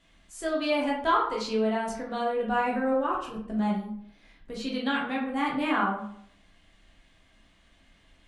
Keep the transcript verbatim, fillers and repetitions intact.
Sylvia had thought that she would ask her mother to buy her a watch with the money, but she did not remember that now.